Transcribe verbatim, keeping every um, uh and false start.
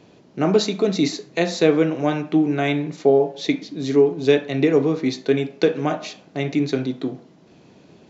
Number sequence IS S seven one two nine four six Zero Z and Date of birth IS twenty Third March nineteen seventy two